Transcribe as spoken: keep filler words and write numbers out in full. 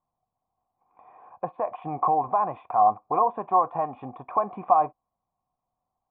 A section called Vanished Khan will also draw attention to twenty-five